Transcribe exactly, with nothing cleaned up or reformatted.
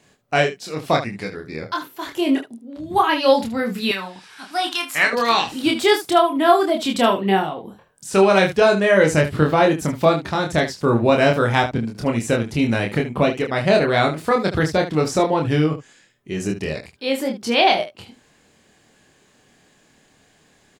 I, it's a fucking good review. A fucking wild review. Like, it's... And we're off. You just don't know that you don't know. So what I've done there is I've provided some fun context for whatever happened in twenty seventeen that I couldn't quite get my head around from the perspective of someone who is a dick. Is a dick.